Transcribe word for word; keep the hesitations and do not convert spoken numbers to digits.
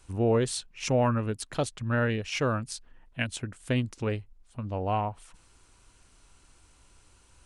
The voice, shorn of its customary assurance, answered faintly from the loft.